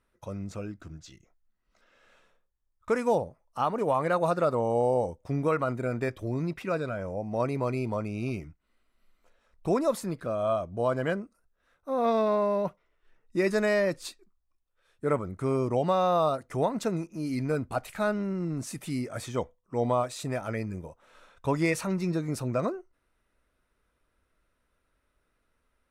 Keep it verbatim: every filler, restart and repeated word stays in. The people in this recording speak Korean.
건설 금지. 그리고 아무리 왕이라고 하더라도 궁궐 만드는데 돈이 필요하잖아요. 머니 머니 머니. 돈이 없으니까 뭐 하냐면 어 예전에 지, 여러분 그 로마 교황청이 있는 바티칸 시티 아시죠? 로마 시내 안에 있는 거. 거기에 상징적인 성당은